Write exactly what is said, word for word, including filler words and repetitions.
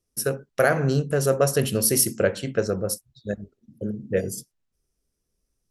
Para mim pesa bastante. Não sei se para ti pesa bastante, né? Pra mim pesa.